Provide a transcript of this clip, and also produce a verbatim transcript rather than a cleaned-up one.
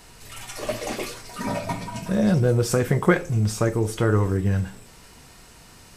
And then the siphon quit and the cycle will start over again.